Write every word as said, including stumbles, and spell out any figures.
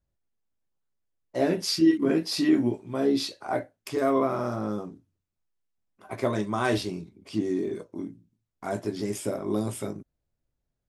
É antigo, é antigo, mas aquela aquela imagem que o- a inteligência lança